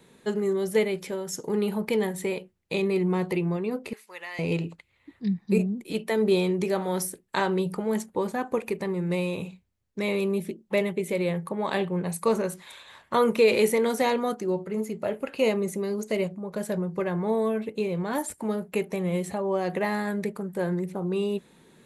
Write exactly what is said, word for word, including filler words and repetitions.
los mismos derechos un hijo que nace en el matrimonio que fuera de él. Y, Ujú. y también, digamos, a mí como esposa, porque también me, me benefi- beneficiarían como algunas cosas. Aunque ese no sea el motivo principal, porque a mí sí me gustaría como casarme por amor y demás, como que tener esa boda grande con toda mi familia.